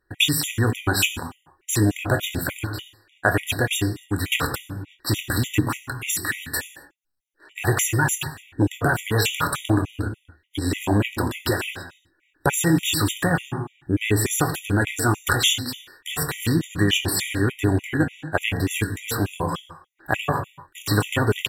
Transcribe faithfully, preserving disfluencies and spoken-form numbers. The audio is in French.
puis sur un souverain, c'est non pas une fabrique, avec du papier ou du coton, qui publie des coupes et ses cultes. Avec ses masques, mon papa voyage partout dans le monde. Il les emmène dans des galeries. Pas celles qui sont terres, mais des sortes de magasins très chics, quelques filles, des gens sérieux et ondules, avec des yeux de poisson forts. Alors, s'il regarde